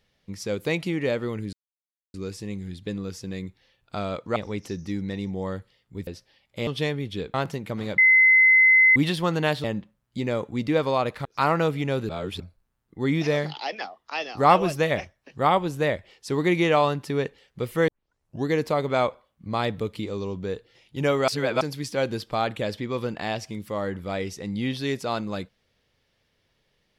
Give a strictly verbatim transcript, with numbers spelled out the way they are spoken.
So thank you to everyone who's listening, who's been listening. Uh, can't wait to do many more with us. National championship content coming up. We just won the national, and you know we do have a lot of. Con- I don't know if you know this. Were you there? I know, I know. Rob I was there. Rob was there. So we're gonna get all into it, but first we're gonna talk about MyBookie a little bit. You know, Rob, since we started this podcast, people have been asking for our advice, and usually it's on like